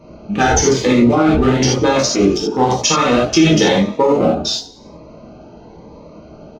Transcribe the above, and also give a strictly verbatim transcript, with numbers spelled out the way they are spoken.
Catches a wide range of landscapes across China, Xinjiang province.